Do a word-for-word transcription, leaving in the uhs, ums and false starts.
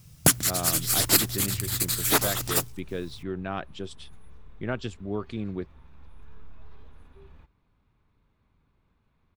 Um, I think it's an interesting perspective because you're not just you're not just working with